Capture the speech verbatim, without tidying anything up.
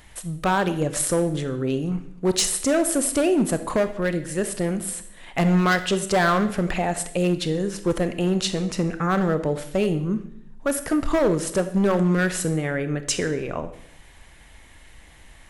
body of soldiery, which still sustains a corporate existence and marches down from past ages with an ancient and honorable fame, was composed of no mercenary material.